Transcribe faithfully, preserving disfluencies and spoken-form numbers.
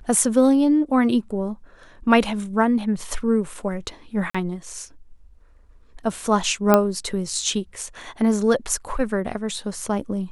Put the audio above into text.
A civilian or an equal might have run him through for it, your highness." A flush rose to his cheeks, and his lips quivered ever so slightly.